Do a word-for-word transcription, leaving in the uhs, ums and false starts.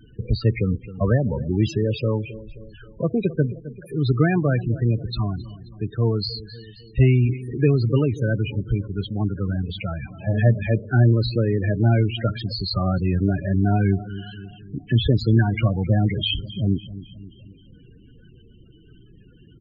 the perception of our body. Do we see ourselves? Well, I think it, the, it was a groundbreaking thing at the time because he there was a belief that Aboriginal people just wandered around Australia and had, had aimlessly and had no structured society and no, and no essentially no tribal boundaries. And,